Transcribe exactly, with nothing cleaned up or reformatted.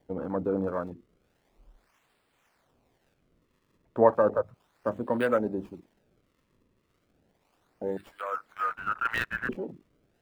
É uma donne iranienne. Toi, t'as, t'as- t'as fait combien d'années d'études? Et tu as, tu as déjà terminé tes études?